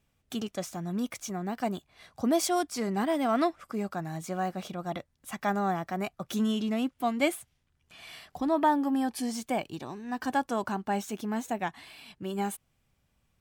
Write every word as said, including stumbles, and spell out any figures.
きりとした飲み口の中に米焼酎ならではのふくよかな味わいが広がる坂上茜お気に入りの一本です。この番組を通じていろんな方と乾杯してきましたが、皆